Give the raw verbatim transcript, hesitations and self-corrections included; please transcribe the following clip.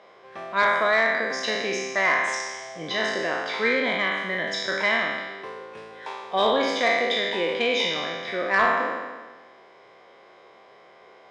Our fire-cooked turkeys fast in just about three and a half minutes per pound. Always check the turkey occasionally throughout the